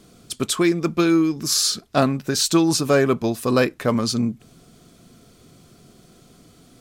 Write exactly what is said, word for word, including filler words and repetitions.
between the booths, and there's stalls available for latecomers and